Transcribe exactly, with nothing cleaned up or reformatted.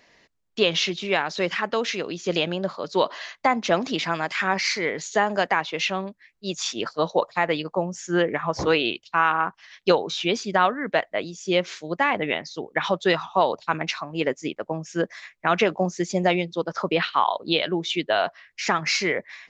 电视剧啊，所以它都是有一些联名的合作。但整体上呢，它是三个大学生一起合伙开的一个公司，然后所以它有学习到日本的一些福袋的元素，然后最后他们成立了自己的公司，然后这个公司现在运作的特别好，也陆续的上市。